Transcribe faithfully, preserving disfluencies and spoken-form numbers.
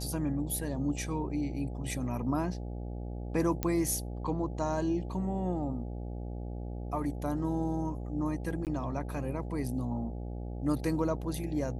Entonces también me gustaría mucho eh, incursionar más, pero pues como tal, como ahorita no, no he terminado la carrera, pues no, no tengo la posibilidad